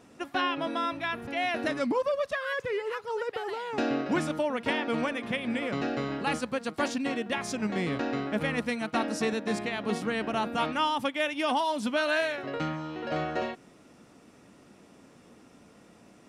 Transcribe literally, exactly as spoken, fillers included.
The fight, my mom got scared. Said, move it with your auntie, you're not gonna live alone. Whistle for a cab, and when it came near, lights a bunch of fresh and needed that's in the mirror. If anything, I thought to say that this cab was rare, but I thought, no, forget it, you're home, Bel Air.